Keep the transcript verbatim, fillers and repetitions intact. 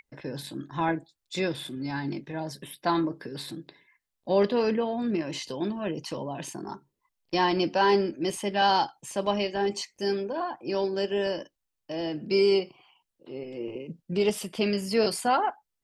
yapıyorsun, harcıyorsun, yani biraz üstten bakıyorsun. Orada öyle olmuyor işte, onu öğretiyorlar sana. Yani ben mesela sabah evden çıktığımda yolları, eee, bir, eee, birisi temizliyorsa